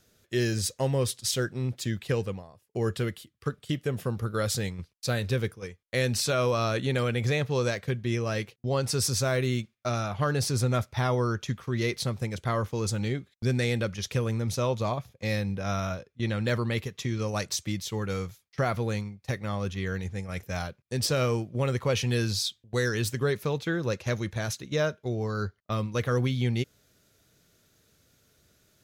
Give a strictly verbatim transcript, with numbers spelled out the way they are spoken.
is almost certain to kill them off or to keep them from progressing scientifically. And so, uh, you know, an example of that could be like once a society uh, harnesses enough power to create something as powerful as a nuke, then they end up just killing themselves off and, uh, you know, never make it to the light speed sort of traveling technology or anything like that. And so one of the question is, where is the Great Filter? Like, have we passed it yet? Or um, like, are we unique?